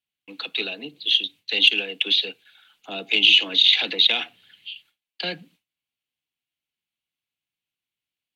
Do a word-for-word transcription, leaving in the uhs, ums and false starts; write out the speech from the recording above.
갑자기 라니就是真实来都是啊平时中下的下但